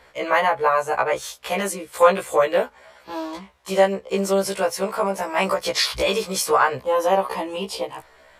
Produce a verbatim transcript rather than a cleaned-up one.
in meiner Blase, aber ich kenne sie, Freunde, Freunde, mhm. die dann in so eine Situation kommen und sagen, mein Gott, jetzt stell dich nicht so an. Ja, sei doch kein Mädchen.